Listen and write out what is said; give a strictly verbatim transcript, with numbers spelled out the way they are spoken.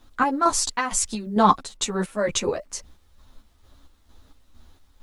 I must ask you not to refer to it.